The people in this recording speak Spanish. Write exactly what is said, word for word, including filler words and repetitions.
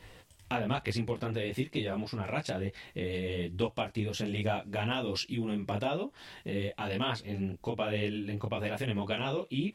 Además, que es importante decir que llevamos una racha de eh, dos partidos en Liga ganados y uno empatado. Eh, además, en Copa del, en Copa Federación hemos ganado y